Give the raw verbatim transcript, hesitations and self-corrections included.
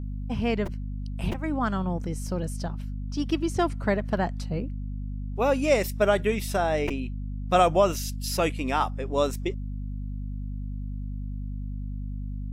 ahead of everyone on all this sort of stuff. Do you give yourself credit for that too? Well, yes, but I do say, but I was soaking up. It was bit